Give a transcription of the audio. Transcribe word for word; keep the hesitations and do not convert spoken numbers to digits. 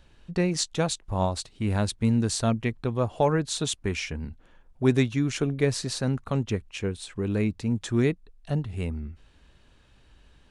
Days just past he has been the subject of a horrid suspicion, with the usual guesses and conjectures relating to it and him.